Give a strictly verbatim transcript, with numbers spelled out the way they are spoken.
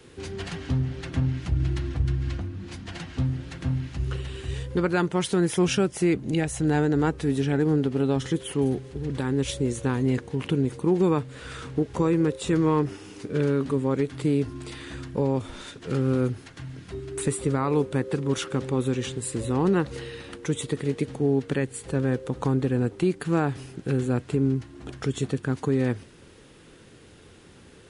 Dobar dan, poštovani slušalci, ja sam Nevena Matović, želim vam dobrodošlicu u današnje izdanje Kulturnih krugova u kojima ćemo e, govoriti o e, festivalu Peterburška pozorišna sezona. Čućete kritiku predstave Pokondirana tikva, zatim čućete kako je